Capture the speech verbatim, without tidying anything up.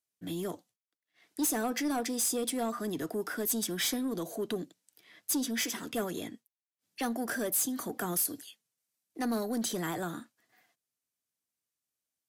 没有。你想要知道这些，就要和你的顾客进行深入的互动，进行市场调研，让顾客亲口告诉你。那么问题来了，